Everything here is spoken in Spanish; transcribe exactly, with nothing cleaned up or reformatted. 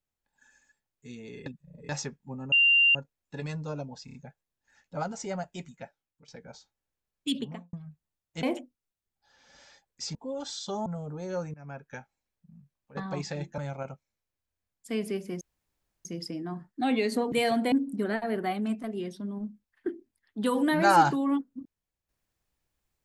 Eh, hace un honor tremendo a la música. La banda se llama Épica, por si acaso. Típica. Mm, ¿Es? Si son Noruega o Dinamarca. Por el Ah, país es ok. medio raro. Sí, sí, sí, sí, sí, no. No, yo eso, ¿de dónde? Yo la verdad de metal y eso no. Yo una vez sí Nada, tuve